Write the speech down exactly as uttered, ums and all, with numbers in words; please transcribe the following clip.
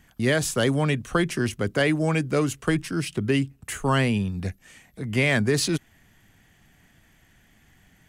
Yes, they wanted preachers, but they wanted those preachers to be trained. Again, this is